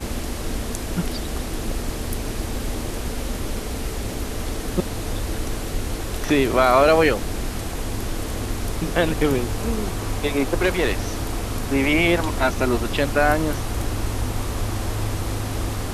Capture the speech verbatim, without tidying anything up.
Sí, va, ahora voy yo. ¿Qué prefieres? ¿Vivir hasta los ochenta años